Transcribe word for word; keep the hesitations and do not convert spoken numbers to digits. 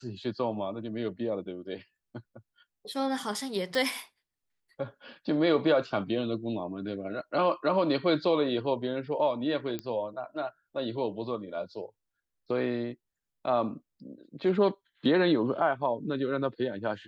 自己去做嘛，那就没有必要了，对不对？说的好像也对。就没有必要抢别人的功劳嘛，对吧？然然后然后你会做了以后，别人说哦你也会做，那那那以后我不做你来做，所以啊、就是说别人有个爱好，那就让他培养下去，